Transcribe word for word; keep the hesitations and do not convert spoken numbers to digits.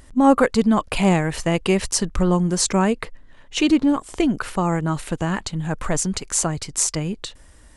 Margaret did not care if their gifts had prolonged the strike. She did not think far enough for that in her present excited state.